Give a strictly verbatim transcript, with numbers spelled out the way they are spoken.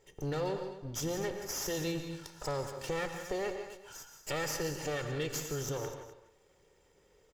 No Genic City of campanic acid have mixed result.